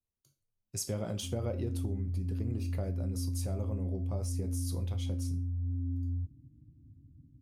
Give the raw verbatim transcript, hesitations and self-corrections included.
Es wäre ein schwerer Irrtum, die Dringlichkeit eines sozialeren Europas jetzt zu unterschätzen.